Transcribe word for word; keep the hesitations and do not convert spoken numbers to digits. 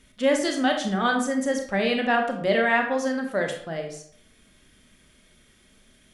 Just as much nonsense as praying about the bitter apples in the first place.